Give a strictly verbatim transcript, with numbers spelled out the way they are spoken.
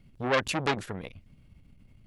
You are too big for me.